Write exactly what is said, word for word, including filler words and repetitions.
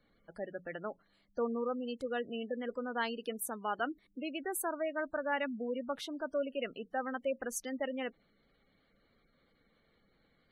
കരുതപ്പെടുന്നു. തൊണ്ണൂറ് മിനിറ്റുകൾ നീണ്ടുനിൽക്കുന്നതായിരിക്കും സംവാദം. വിവിധ സർവേകൾ പ്രകാരം ഭൂരിപക്ഷം കത്തോലിക്കരും ഇത്തവണത്തെ പ്രസിഡന്റ് തെരഞ്ഞെടുപ്പ്